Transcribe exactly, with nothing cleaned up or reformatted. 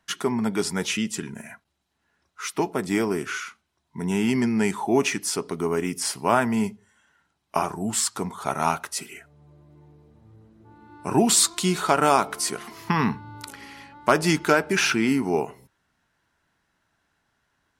слишком многозначительное. Что поделаешь, мне именно и хочется поговорить с вами о русском характере. Русский характер. Хм, поди-ка опиши его.